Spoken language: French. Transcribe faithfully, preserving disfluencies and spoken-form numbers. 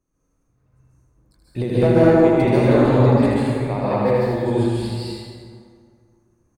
Les panneaux étaient alors détruits par la lettre aux justice.